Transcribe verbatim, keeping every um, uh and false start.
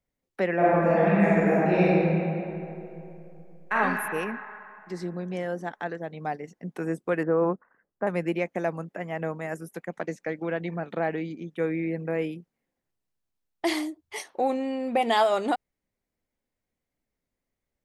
pero la montaña me encanta también. Aunque yo soy muy miedosa a los animales, entonces por eso también diría que la montaña no me asusto que aparezca algún animal raro y, y yo viviendo ahí. Un venado, ¿no?